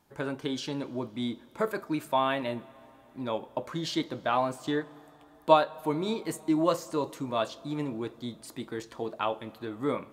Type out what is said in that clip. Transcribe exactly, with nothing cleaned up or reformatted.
presentation would be perfectly fine and, you know, appreciate the balance here. But for me, it's, it was still too much, even with the speakers towed out into the room.